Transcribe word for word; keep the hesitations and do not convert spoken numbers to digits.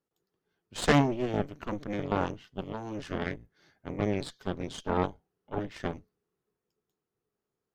The same year, the company launched the lingerie and women's clothing store, Oysho.